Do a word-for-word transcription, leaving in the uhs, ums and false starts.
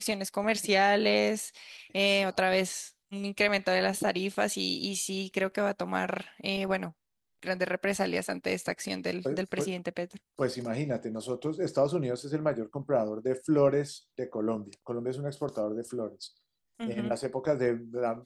acciones comerciales, eh, otra vez un incremento de las tarifas y, y sí creo que va a tomar, eh, bueno, grandes represalias ante esta acción del, Pues, del pues, presidente Petro. pues imagínate, nosotros, Estados Unidos es el mayor comprador de flores de Colombia. Colombia es un exportador de flores. En Ujú. las épocas de la